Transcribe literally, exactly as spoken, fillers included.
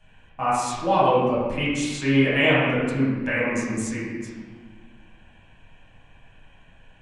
I swallowed the peach seed and the two damson seeds.